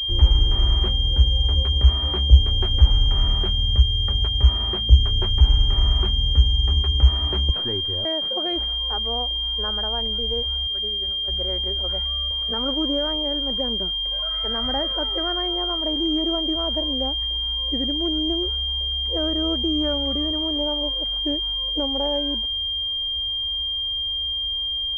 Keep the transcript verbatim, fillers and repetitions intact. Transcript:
അപ്പോ നമ്മുടെ വണ്ടിയിൽ ഇവിടെ ഇരിക്കുന്നു ഭദ്രമായിട്ട്. ഓക്കെ, നമ്മൾ പുതിയ വാങ്ങിയ ഹെൽമെറ്റ് ഉണ്ടോ? നമ്മുടെ സത്യം പറഞ്ഞു കഴിഞ്ഞാൽ നമ്മുടെ ഈ ഒരു വണ്ടി മാത്രമല്ല, ഇതിന് മുന്നും ഒരു ഡിയോ കൂടി ഇതിന് മുന്നേ നമുക്ക് ഫസ്റ്റ് നമ്മുടെ